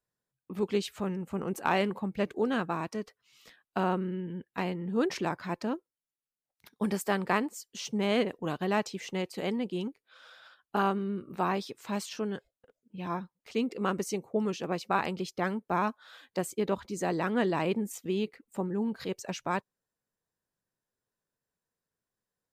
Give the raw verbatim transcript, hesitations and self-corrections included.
wirklich von, von uns allen komplett unerwartet ähm, einen Hirnschlag hatte und es dann ganz schnell oder relativ schnell zu Ende ging, ähm, war ich fast schon, ja, klingt immer ein bisschen komisch, aber ich war eigentlich dankbar, dass ihr doch dieser lange Leidensweg vom Lungenkrebs erspart